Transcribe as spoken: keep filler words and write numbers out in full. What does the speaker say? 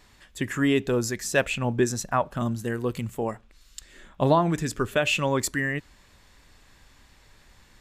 to create those exceptional business outcomes they're looking for. Along with his professional experience,